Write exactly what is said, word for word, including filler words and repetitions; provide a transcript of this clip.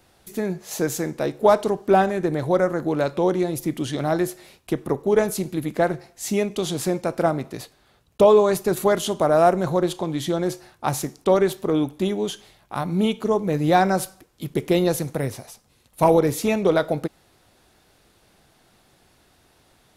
Existen sesenta y cuatro planes de mejora regulatoria institucionales que procuran simplificar ciento sesenta trámites. Todo este esfuerzo para dar mejores condiciones a sectores productivos, a micro, medianas y pequeñas empresas, favoreciendo la competencia.